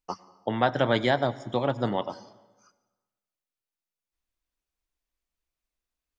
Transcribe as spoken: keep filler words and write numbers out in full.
on va treballar de fotògraf de moda.